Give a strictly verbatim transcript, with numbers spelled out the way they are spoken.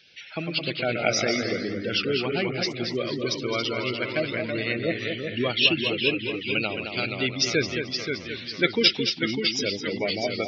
هەموو شتەکان ئاسایی دەبێت دەشوێ وەهای هەست کردووە ئەو دەستەواژانەی بەکاربهێنێ دواشی دەبن مناڵەکان دەبیستن لە کۆشک و سەرۆکەوانە